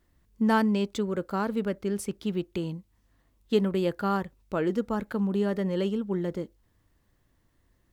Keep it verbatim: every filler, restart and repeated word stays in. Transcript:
நான் நேற்று ஒரு கார் விபத்தில் சிக்கிவிட்டேன், என்னுடைய கார் பழுதுபார்க்க முடியாத நிலையில் உள்ளது.